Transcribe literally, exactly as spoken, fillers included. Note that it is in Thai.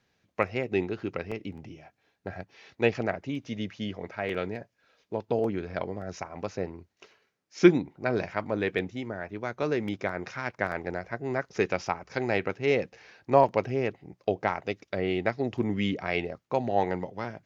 ประเทศหนึ่งก็คือประเทศอินเดียนะฮะในขณะที่ จี ดี พี ของไทยเราเนี่ยเราโตอยู่แถวประมาณ สามเปอร์เซ็นต์ ซึ่งนั่นแหละครับมันเลยเป็นที่มาที่ว่าก็เลยมีการคาดการณ์กันนะทั้งนักเศรษฐศาสตร์ข้างในประเทศนอกประเทศโอกาสในไอ้นักลงทุน วี ไอ เนี่ยก็มองกันบอกว่า